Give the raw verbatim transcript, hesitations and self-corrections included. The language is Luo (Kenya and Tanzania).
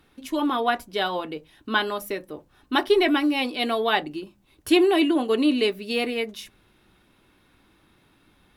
chuo ma wat jaode manosetho, makinde mang'eny en owadgi. Timno iluongo ni leverage.